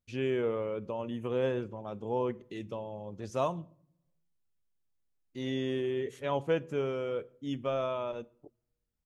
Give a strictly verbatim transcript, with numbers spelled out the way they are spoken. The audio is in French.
euh, dans l'ivresse, dans la drogue et dans des armes. Et, et en fait, euh, il va